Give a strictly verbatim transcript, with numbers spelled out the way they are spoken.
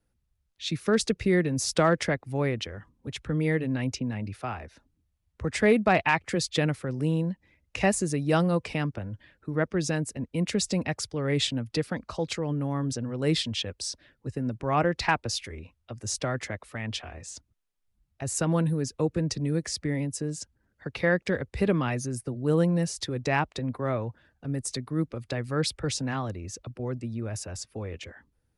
She first appeared in Star Trek Voyager, which premiered in nineteen ninety-five. Portrayed by actress Jennifer Lean, Kes is a young Ocampan who represents an interesting exploration of different cultural norms and relationships within the broader tapestry of the Star Trek franchise. As someone who is open to new experiences, her character epitomizes the willingness to adapt and grow amidst a group of diverse personalities aboard the U S S Voyager.